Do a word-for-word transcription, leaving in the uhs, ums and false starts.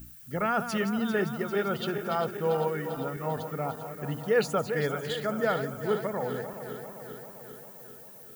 Grazie mille di aver accettato la nostra richiesta per scambiare due parole